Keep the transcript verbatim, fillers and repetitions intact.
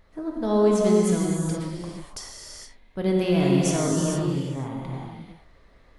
Philip had always been so difficult, but in the end so easily led.